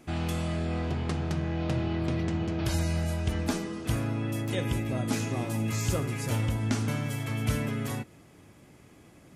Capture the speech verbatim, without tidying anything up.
Everybody's wrong sometime.